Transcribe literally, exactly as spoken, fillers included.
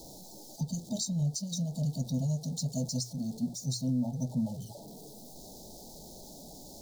Aquest personatge és una caricatura de tots aquests estereotips de Saint Marc de Comèdia.